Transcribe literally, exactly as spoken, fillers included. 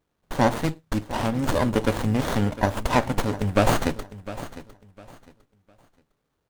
Profit depends on the definition of capital invested.